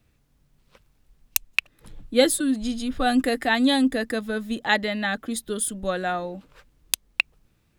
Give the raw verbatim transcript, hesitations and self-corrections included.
Yesu dzidzi ƒe ŋkekea nye ŋkeke vevi aɖe na kristosubɔlawo.